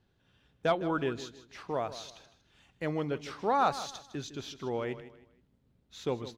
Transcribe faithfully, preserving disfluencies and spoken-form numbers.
That word is trust. And when the trust is destroyed, so was